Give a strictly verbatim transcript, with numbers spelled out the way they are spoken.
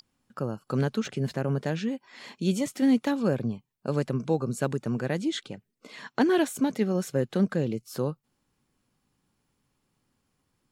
В комнатушке на втором этаже, единственной таверне в этом богом забытом городишке, она рассматривала свое тонкое лицо,